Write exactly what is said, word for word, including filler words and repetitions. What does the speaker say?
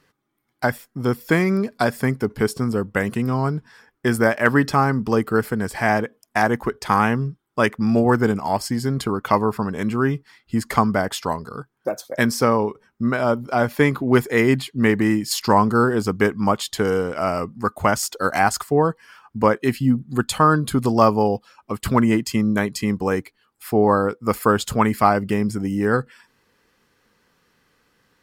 I th- the thing I think the Pistons are banking on is that every time Blake Griffin has had adequate time, like more than an offseason to recover from an injury, he's come back stronger. That's fair. And so uh, I think with age, maybe stronger is a bit much to uh, request or ask for. But if you return to the level of twenty eighteen nineteen Blake for the first twenty-five games of the year,